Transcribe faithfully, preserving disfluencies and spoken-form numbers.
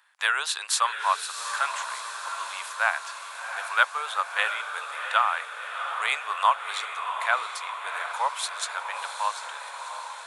There is in some parts of the country a belief that, if lepers are buried when they die, rain will not visit the locality where their corpses have been deposited.